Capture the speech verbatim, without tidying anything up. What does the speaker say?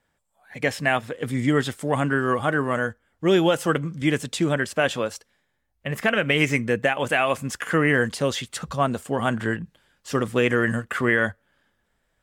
I guess now if, if your viewers are four hundred or one hundred runner, really was sort of viewed as a two hundred specialist. And it's kind of amazing that that was Allison's career until she took on the four hundred sort of later in her career.